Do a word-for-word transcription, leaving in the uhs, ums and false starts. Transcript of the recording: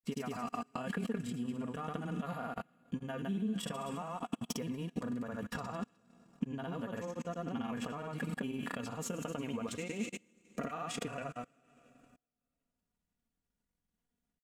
इत्यस्य अधिकृतजीवनवृत्तान्तः नवीन चावला इत्यनेन प्रतिबद्धः नवदशोत्तरनवशताधिक एकसहस्रतमे वर्षे प्रकाशितः।